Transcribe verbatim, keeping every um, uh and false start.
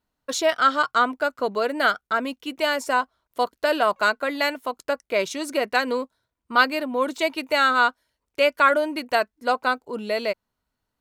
अशें आहा आमकां खबर ना आमी कितें आसा फक्त लोकां कडल्यान फक्त कॅशूच घेता न्हू मागीर मोडचें कितें आहा तें काडून दितात लोकांक उरलेले.